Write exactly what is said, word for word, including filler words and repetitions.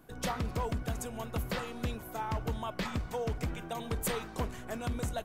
The jungle dancing on the flaming fire with my people. Kick it down with take on enemies like